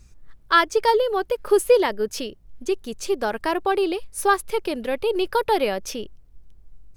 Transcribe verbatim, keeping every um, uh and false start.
ଆଜିକାଲି ମୋତେ ଖୁସି ଲାଗୁଛି ଯେ କିଛି ଦରକାର ପଡ଼ିଲେ ସ୍ୱାସ୍ଥ୍ୟକେନ୍ଦ୍ରଟି ନିକଟରେ ଅଛି।